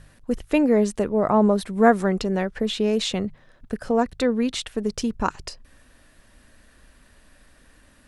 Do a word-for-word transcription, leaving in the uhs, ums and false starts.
With fingers that were almost reverent in their appreciation, the collector reached for the teapot.